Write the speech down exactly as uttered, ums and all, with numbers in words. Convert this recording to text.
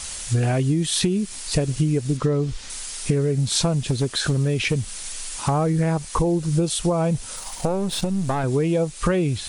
"There you see," said he of the Grove, hearing Sancho's exclamation, "how you have called this wine wholesome by way of praise.